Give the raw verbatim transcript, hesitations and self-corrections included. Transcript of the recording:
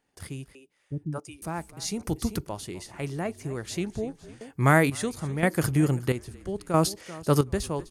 dat hij vaak simpel toe te passen is. Hij lijkt heel erg simpel, maar je zult gaan merken gedurende deze podcast dat het best wel